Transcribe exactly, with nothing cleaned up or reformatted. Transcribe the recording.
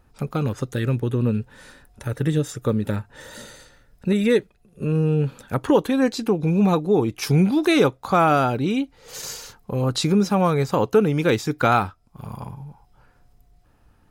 성과는 없었다. 이런 보도는 다 들으셨을 겁니다. 근데 이게 음, 앞으로 어떻게 될지도 궁금하고 중국의 역할이 어, 지금 상황에서 어떤 의미가 있을까? 어,